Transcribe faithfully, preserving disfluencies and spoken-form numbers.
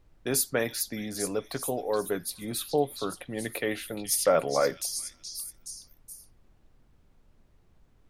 This makes these elliptical orbits useful for communications satellites.